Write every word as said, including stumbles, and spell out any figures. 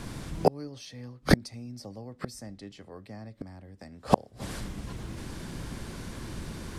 Oil shale contains a lower percentage of organic matter than coal.